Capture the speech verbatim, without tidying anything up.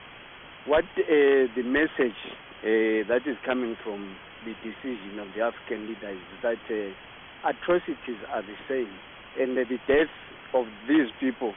what uh, the message uh, that is coming from the decision of the African leaders is that uh, atrocities are the same, and uh, the deaths of these people